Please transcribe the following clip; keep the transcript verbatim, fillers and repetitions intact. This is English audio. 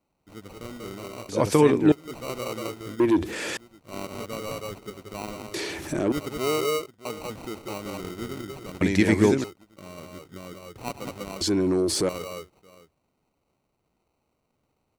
I thought it looked permitted. Uh, be difficult, and also